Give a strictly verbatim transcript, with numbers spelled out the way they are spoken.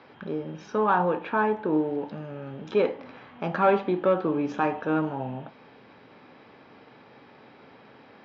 Yes, so I would try to um, get encourage people to recycle more.